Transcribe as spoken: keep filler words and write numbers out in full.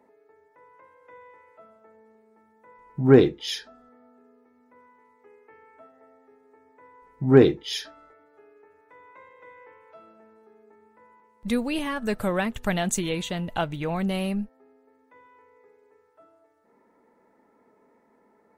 Ridge, ridge. Do we have the correct pronunciation of your name?